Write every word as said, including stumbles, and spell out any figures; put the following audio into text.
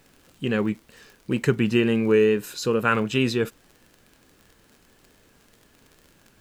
you know, we we could be dealing with sort of analgesia.